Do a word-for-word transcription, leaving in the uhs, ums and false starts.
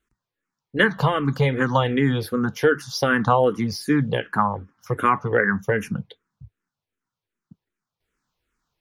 Netcom became headline news when the Church of Scientology sued Netcom for copyright infringement.